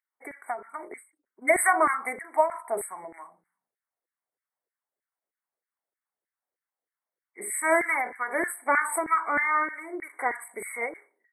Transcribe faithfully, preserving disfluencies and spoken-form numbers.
Kadın, ne zaman dedim, bu hafta sonu mu? Şöyle yaparız, ben sana ayarlayayım birkaç bir şey.